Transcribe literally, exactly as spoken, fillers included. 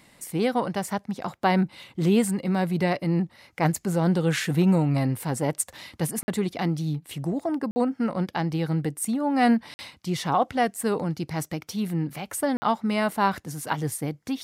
Atmosphäre und das hat mich auch beim Lesen immer wieder in ganz besondere Schwingungen versetzt. Das ist natürlich an die Figuren gebunden und an deren Beziehungen. Die Schauplätze und die Perspektiven wechseln auch mehrfach. Das ist alles sehr dicht